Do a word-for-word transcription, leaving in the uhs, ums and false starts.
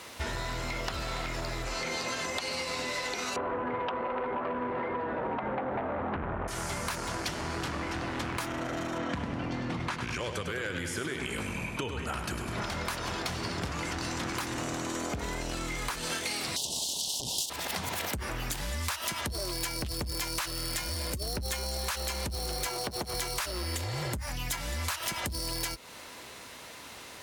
J B L Selenium Tornado.